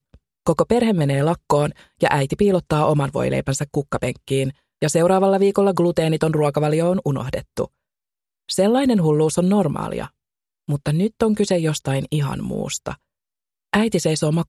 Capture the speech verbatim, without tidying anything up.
Koko perhe menee lakkoon ja äiti piilottaa oman voileipänsä kukkapenkkiin ja seuraavalla viikolla gluteeniton ruokavalio on unohdettu. Sellainen hulluus on normaalia, mutta nyt on kyse jostain ihan muusta. Äiti seisoo